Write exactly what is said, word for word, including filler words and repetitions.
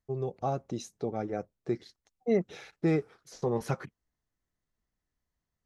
そのアーティストがやってきて、で、その作